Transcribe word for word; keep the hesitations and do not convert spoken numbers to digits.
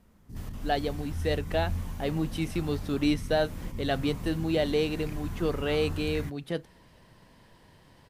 playa muy cerca, hay muchísimos turistas, el ambiente es muy alegre, mucho reggae, mucha